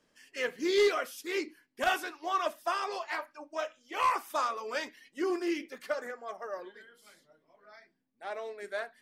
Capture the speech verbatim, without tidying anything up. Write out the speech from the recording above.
If he or she doesn't want to follow after what you're following, you need to cut him or her a loose. All right. Not only that,